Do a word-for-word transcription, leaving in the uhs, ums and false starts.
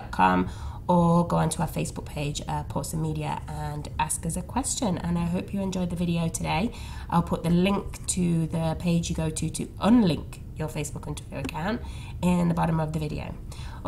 dot com, or go onto our Facebook page, uh, Pawsome Media, and ask us a question. And I hope you enjoyed the video today. I'll put the link to the page you go to to unlink your Facebook and Twitter account in the bottom of the video.